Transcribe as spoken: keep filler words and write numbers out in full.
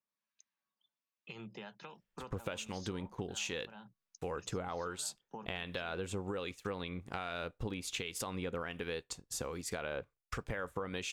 professional doing cool shit for two hours, and uh, there's a really thrilling uh, police chase on the other end of it, so he's got to prepare for a mission.